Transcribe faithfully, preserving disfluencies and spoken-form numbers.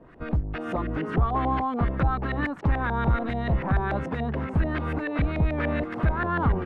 Something's wrong about this town. It has been since the year it found